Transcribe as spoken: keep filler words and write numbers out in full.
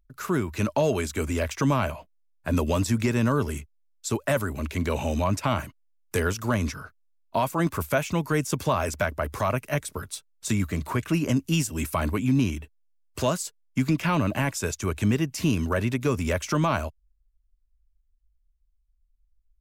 crew can always go the extra mile, and the ones who get in early so everyone can go home on time. There's Grainger, offering professional-grade supplies backed by product experts so you can quickly and easily find what you need. Plus, you can count on access to a committed team ready to go the extra mile.